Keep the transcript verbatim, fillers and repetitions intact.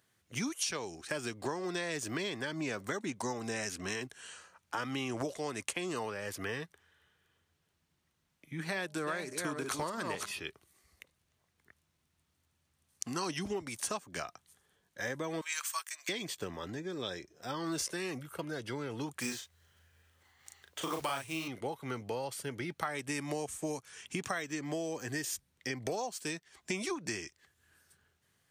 You chose, as a grown-ass man, I mean a very grown-ass man, I mean walk on the cane old-ass man, you had the right yeah, to yeah, decline that shit. No, you want to be tough guy. Everybody want to be a fucking gangster, my nigga. Like, I don't understand. You come to that Joyner Lucas, talk about he ain't welcome in Boston, but he probably did more for, he probably did more in his, in Boston than you did.